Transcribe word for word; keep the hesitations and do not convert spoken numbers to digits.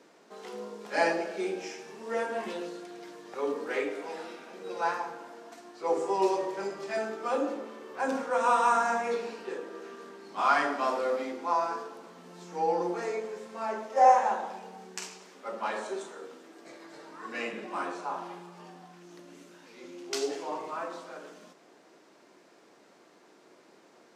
And each reminisced, so grateful and glad, so full of contentment and pride. My mother, meanwhile, strolled away with my dad, but my sister remained at my side. She pulled on my sweater.